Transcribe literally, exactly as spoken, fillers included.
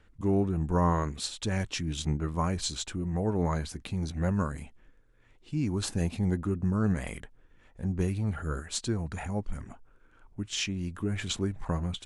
gold and bronze statues and devices to immortalize the king's memory. He was thanking the good mermaid and begging her still to help him, which she graciously promised